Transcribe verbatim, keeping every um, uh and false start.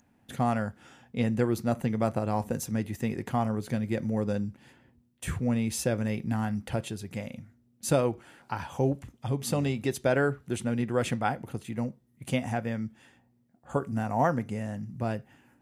Connor, and there was nothing about that offense that made you think that Connor was going to get more than twenty-seven, eight, nine touches a game. So I hope I hope Sony gets better. There's no need to rush him back because you don't you can't have him hurting that arm again. But